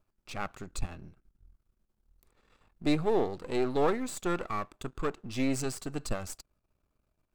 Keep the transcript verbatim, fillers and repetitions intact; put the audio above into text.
Chapter ten. Behold, a lawyer stood up to put Jesus to the test.